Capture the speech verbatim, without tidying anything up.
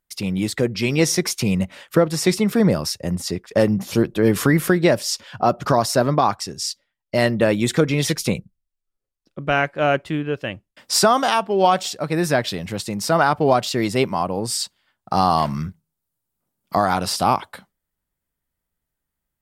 Use code genius sixteen for up to sixteen free meals and six and th- th- free free gifts up across seven boxes. And uh, use code genius sixteen. Back uh, to the thing. Some Apple Watch. Okay, this is actually interesting. Some Apple Watch Series eight models um, are out of stock.